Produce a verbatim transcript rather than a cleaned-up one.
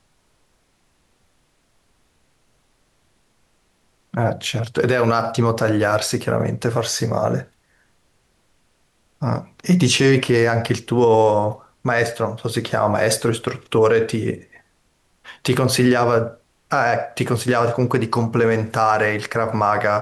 Eh, certo, ed è un attimo tagliarsi, chiaramente, farsi male. Ah, e dicevi che anche il tuo maestro, non so se si chiama maestro, istruttore, ti, ti consigliava, ah, eh, ti consigliava comunque di complementare il Krav Maga